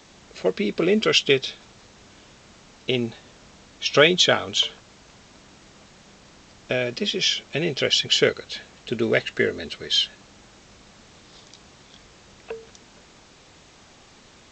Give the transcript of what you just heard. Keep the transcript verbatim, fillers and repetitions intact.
for people interested in strange sounds, uh, this is an interesting circuit to do experiments with.